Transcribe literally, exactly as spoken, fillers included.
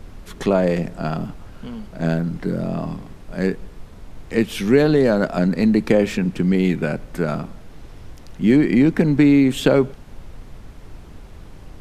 clay, uh, mm. and uh, it, it's really a, an indication to me that uh, you you can be so